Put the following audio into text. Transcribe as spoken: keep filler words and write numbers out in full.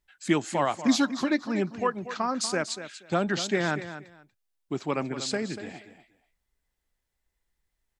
feel far off. These are critically important concepts to understand with what I'm going to say today.